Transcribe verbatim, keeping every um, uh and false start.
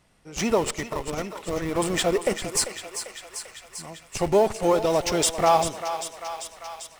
židovský problém, ktorí rozmýšľali eticky. No, čo Boh povedal a čo je správne.